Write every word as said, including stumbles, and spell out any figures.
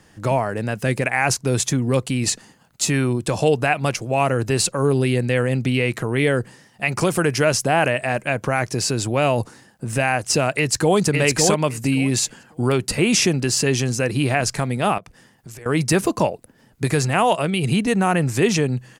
guard, and that they could ask those two rookies to to hold that much water this early in their N B A career. And Clifford addressed that at, at, at practice as well, that uh, it's going to make going, some of these rotation decisions that he has coming up very difficult. Because now, I mean, he did not envision